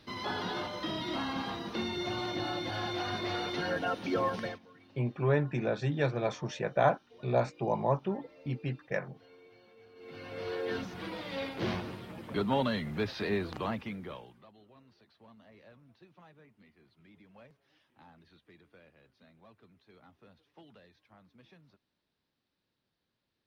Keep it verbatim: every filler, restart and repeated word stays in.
incloent-hi les illes de la Societat, les Tuamotu i Pitcairn. Good morning, this is Viking Gold, double one six one A M, two five eight meters, medium wave, and this is Peter Fairhead saying welcome to our first full day's transmissions.